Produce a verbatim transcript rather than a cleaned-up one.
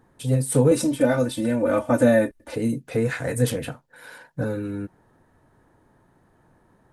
时间，所谓兴趣爱好的时间，我要花在陪陪孩子身上。